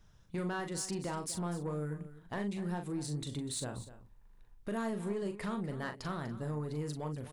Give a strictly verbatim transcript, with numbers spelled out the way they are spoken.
Your Majesty doubts my word, and you have reason to do so. But I have really come in that time, though it is wonderful.